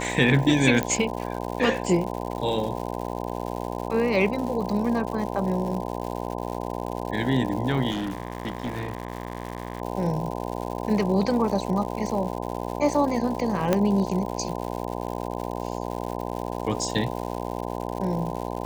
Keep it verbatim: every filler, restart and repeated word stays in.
엘빈을 그치, 그치. 맞지? 어 왜 엘빈 보고 눈물 날 뻔했다며. 엘빈이 능력이 있긴 해. 응. 근데 모든 걸 다 종합해서 최선의 선택은 아르민이긴 했지. 그렇지. 응.